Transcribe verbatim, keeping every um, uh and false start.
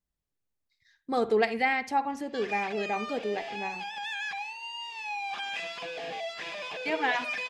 Mở tủ lạnh ra, cho con sư tử vào rồi đóng cửa tủ lạnh vào. Tiếp nào.